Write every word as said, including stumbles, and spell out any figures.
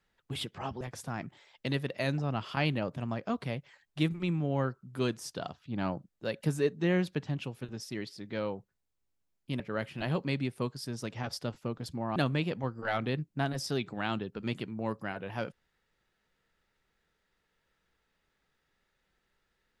we should probably next time. And if it ends on a high note, then I'm like, okay, give me more good stuff, you know, like, because there's potential for this series to go in a direction. I hope maybe it focuses, like, have stuff focus more on, no, make it more grounded, not necessarily grounded, but make it more grounded. Have it